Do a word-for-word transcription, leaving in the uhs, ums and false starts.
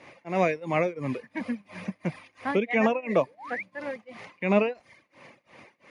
കനവായത് മഴ വരുന്നുണ്ട്. ഒരു കിണർ കണ്ടോ, കിണറ്